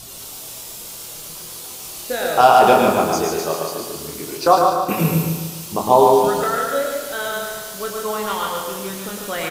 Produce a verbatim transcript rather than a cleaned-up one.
Uh, I don't know if I'm going to say this off. Give it a shot. Mahalo. Regardless of what's going on with your twin flame,